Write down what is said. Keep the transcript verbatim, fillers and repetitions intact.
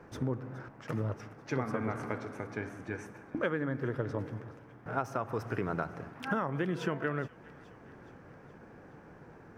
Sunt mult și adevărat. Ce v-a îndemnat să faceți acest gest? Evenimentele care s-au întâmplat. Asta a fost prima dată. Da, am venit și eu împreună